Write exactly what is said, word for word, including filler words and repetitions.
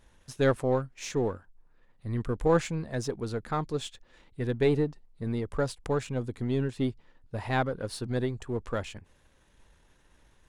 was therefore sure, and in proportion as it was accomplished, it abated, in the oppressed portion of the community, the habit of submitting to oppression.